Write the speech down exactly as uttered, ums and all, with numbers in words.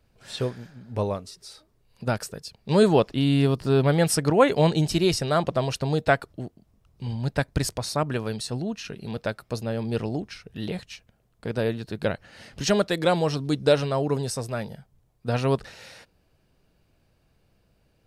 Все балансится. Да, кстати. Ну и вот, и вот момент с игрой, он интересен нам, потому что мы так, мы так приспосабливаемся лучше, и мы так познаем мир лучше, легче, когда идет игра. Причем эта игра может быть даже на уровне сознания. Даже вот